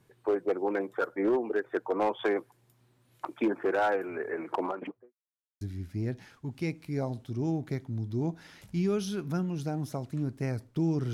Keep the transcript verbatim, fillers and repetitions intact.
después de alguna incertidumbre, se conoce quién será el, el comandante. De viver, o que é que alterou, o que é que mudou, e hoje vamos dar um saltinho até a Torres